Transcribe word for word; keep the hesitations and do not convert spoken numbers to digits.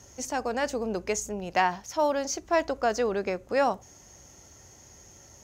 비슷하거나 조금 높겠습니다. 서울은 십팔 도까지 오르겠고요.